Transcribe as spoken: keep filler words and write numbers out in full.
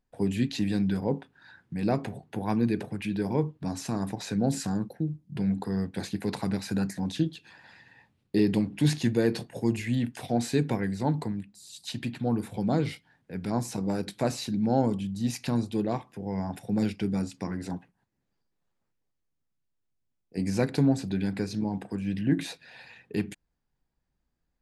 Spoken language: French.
produits qui viennent d'Europe. Mais là, pour, pour ramener des produits d'Europe, ben ça, hein, forcément, ça a un coût. Donc, euh, parce qu'il faut traverser l'Atlantique. Et donc, tout ce qui va être produit français, par exemple, comme typiquement le fromage, eh ben, ça va être facilement euh, du dix quinze dollars pour euh, un fromage de base, par exemple. Exactement, ça devient quasiment un produit de luxe. Et